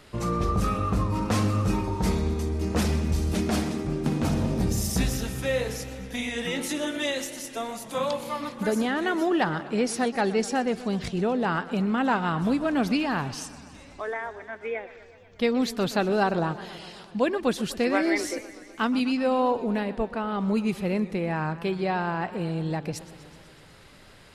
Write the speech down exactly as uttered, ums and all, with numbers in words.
Doña Ana Mula es alcaldesa de Fuengirola, en Málaga. Muy buenos días. Hola, buenos días. Qué gusto saludarla. Bueno, pues ustedes Igualmente. han vivido una época muy diferente a aquella en la que